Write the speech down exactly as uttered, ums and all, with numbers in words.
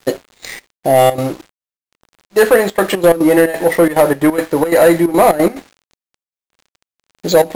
Um, different instructions on the internet will show you how to do it. The way I do mine is I'll